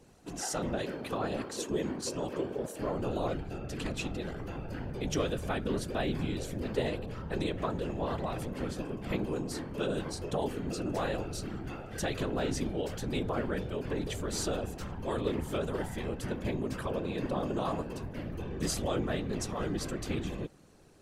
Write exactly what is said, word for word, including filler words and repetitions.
Sunbake, kayak, swim, snorkel or throw in a line to catch your dinner. Enjoy the fabulous bay views from the deck and the abundant wildlife inclusive of penguins, birds, dolphins and whales. Take a lazy walk to nearby Redbill Beach for a surf, or a little further afield to the penguin colony in Diamond Island. This low-maintenance home is strategically